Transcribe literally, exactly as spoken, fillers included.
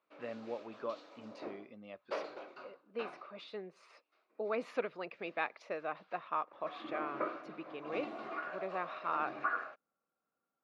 than what we got into in the episode? These questions always sort of link me back to the, the heart posture to begin with. What is our heart